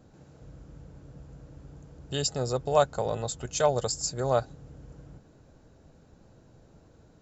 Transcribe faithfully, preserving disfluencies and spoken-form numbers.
песня заплакала настучал расцвела